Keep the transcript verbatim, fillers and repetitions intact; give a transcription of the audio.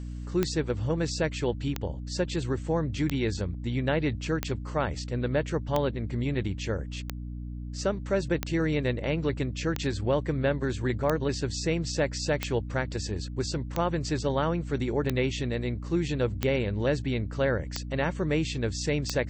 inclusive of homosexual people, such as Reform Judaism, the United Church of Christ and the Metropolitan Community Church. Some Presbyterian and Anglican churches welcome members regardless of same-sex sexual practices, with some provinces allowing for the ordination and inclusion of gay and lesbian clerics, and affirmation of same-sex